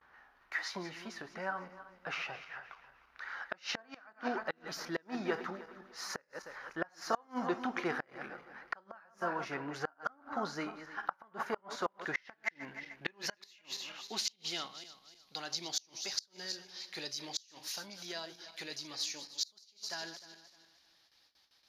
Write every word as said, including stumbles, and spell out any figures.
Que signifie ce terme al-shari'atu? Al-shari'atu al-islamiyatu, c'est la somme de toutes les règles qu'Allah Azza wa Jal nous a imposées afin de faire en sorte que chacune de nos actions, aussi bien dans la dimension personnelle que la dimension familiale, que la dimension sociétale,